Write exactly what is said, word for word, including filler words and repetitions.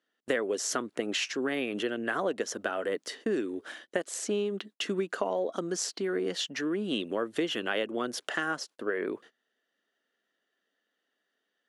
There was something strange and analogous about it, too, that seemed to recall a mysterious dream or vision I had once passed through.